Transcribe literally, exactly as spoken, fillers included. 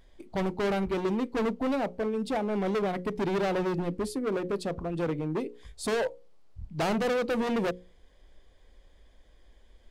కొనుక్కోవడానికి వెళ్ళింది. కొనుక్కుని అప్పటి నుంచి ఆమె మళ్ళీ వెనక్కి తిరిగి రాలేదు అని చెప్పేసి వీళ్ళైతే చెప్పడం జరిగింది. సో దాని తర్వాత వీళ్ళు